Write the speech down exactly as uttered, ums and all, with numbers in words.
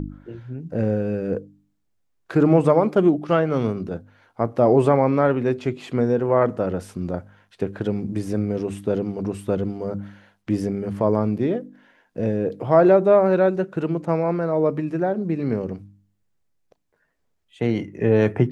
Hı hı. Ee, Kırım o zaman tabii Ukrayna'nındı. Hatta o zamanlar bile çekişmeleri vardı arasında. İşte Kırım bizim mi, Rusların mı, Rusların mı, bizim mi falan diye. Ee, hala da herhalde Kırım'ı tamamen alabildiler mi bilmiyorum. Şey, e, peki